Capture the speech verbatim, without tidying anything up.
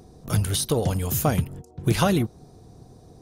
and restore on your phone, we highly